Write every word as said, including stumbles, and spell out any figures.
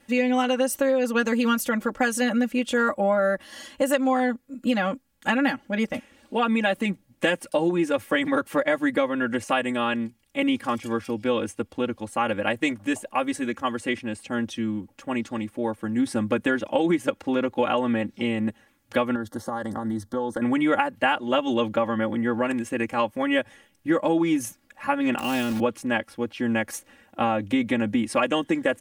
viewing a lot of this through, is whether he wants to run for president in the future, or is it more, you know, I don't know. What do you think? Well, I mean, I think that's always a framework for every governor deciding on any controversial bill, is the political side of it. I think this, obviously the conversation has turned to twenty twenty-four for Newsom, but there's always a political element in governors deciding on these bills. And when you're at that level of government, when you're running the state of California, you're always having an eye on what's next, what's your next uh, gig going to be. So I don't think that's